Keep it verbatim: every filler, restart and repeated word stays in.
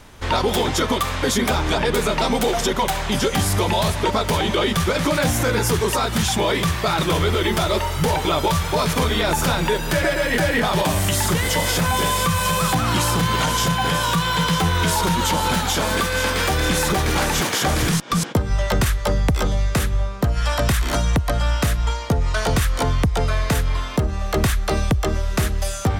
لبو غنچه کن بشین قهقهه بزن غمو بخچه کن اینجا ایسکا ماست بپر پایین دایی ول کن استرس و دو ساعت پیش مایی برنامه داریم برات باقلوا باد کنی از خنده بری بری بری هوا ایسکا تو چهارشنبه ایسکا تو پنجشنبه ایسکا تو چهارشنبه ایسکا تو پنجشنبه